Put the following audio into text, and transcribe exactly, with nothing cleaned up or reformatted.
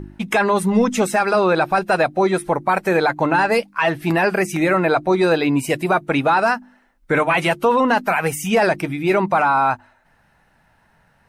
Mexicanos, mucho se ha hablado de la falta de apoyos por parte de la CONADE. Al final recibieron el apoyo de la iniciativa privada, pero vaya, toda una travesía la que vivieron para